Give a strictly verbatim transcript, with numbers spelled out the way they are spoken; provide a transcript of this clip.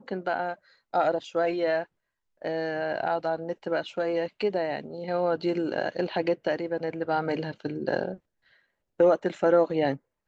ممكن بقى اقرا شويه، آه، اقعد على النت بقى شويه كده. يعني هو دي ال- الحاجات تقريبا اللي بعملها في ال- في وقت الفراغ يعني.